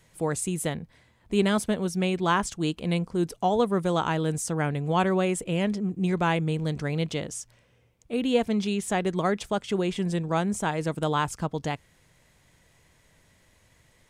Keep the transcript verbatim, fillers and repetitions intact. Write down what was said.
Four season. The announcement was made last week and includes all of Revilla Island's surrounding waterways and nearby mainland drainages. A D F and G cited large fluctuations in run size over the last couple decades.